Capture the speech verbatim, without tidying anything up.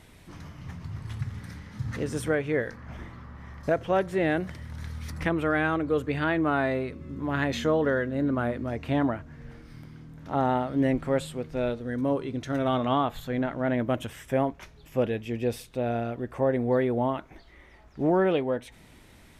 is this right here. That plugs in, comes around and goes behind my my shoulder and into my, my camera. Uh, and then of course with the, the remote you can turn it on and off, so you're not running a bunch of film footage, you're just uh, recording where you want. Really works.